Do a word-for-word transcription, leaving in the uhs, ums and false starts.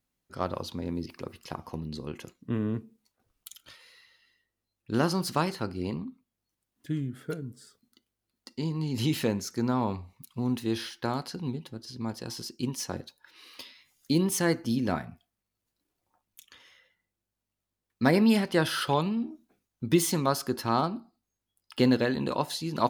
gerade aus Miami, glaube ich, klarkommen sollte. Mhm. Lass uns weitergehen. Defense. In die Defense, genau. Und wir starten mit, was ist mal als erstes? Inside. Inside D-Line. Miami hat ja schon ein bisschen was getan, generell in der Offseason, auch